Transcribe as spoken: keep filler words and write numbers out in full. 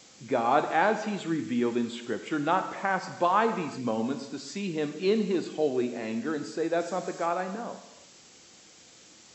God, as he's revealed in Scripture, not pass by these moments to see him in his holy anger and say, that's not the God I know.